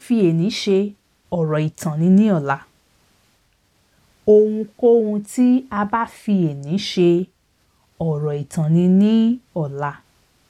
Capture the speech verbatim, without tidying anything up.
fi èní ṣe ọ̀rọ̀ ìtàn ni ní ọ̀la. Ohunkóhun tí a bá fi èní ṣe ọ̀rọ̀ ìtàn ni ní ọ̀la.